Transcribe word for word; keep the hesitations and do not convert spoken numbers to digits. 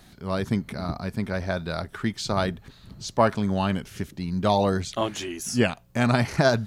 I think uh, I think I had uh, Creekside sparkling wine at fifteen dollars. Oh, geez. Yeah, and I had